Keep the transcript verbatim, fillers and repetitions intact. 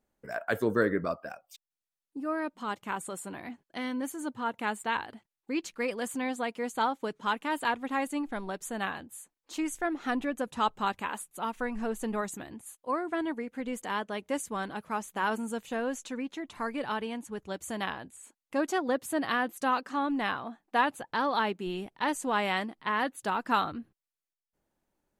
that. I feel very good about that. You're a podcast listener, and this is a podcast ad. Reach great listeners like yourself with podcast advertising from Libsyn Ads. Choose from hundreds of top podcasts offering host endorsements, or run a reproduced ad like this one across thousands of shows to reach your target audience with Libsyn Ads. Go to libsyn ads dot com now. That's L I B S Y N ads dot com.